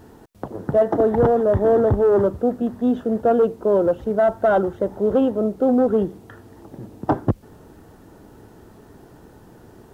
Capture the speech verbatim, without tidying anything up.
Quel fogliolo, volo, volo, tout petit junto al colo, si va a palo, se curì, von tu morì.